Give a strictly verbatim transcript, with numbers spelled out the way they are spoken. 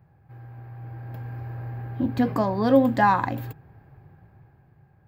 He took a little dive.